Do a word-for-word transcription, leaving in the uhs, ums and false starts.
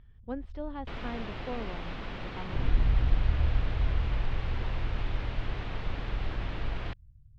One still has time before one to find it.